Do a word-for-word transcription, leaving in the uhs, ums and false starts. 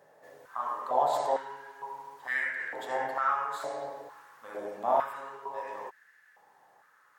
how the gospel came to the Gentiles, may we marvel at it.